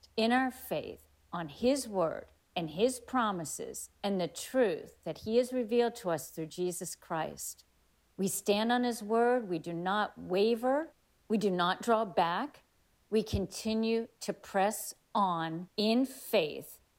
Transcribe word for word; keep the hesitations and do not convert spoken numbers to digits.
in our faith on his word and his promises and the truth that he has revealed to us through Jesus Christ. We stand on his word. We do not waver. We do not draw back. We continue to press on in faith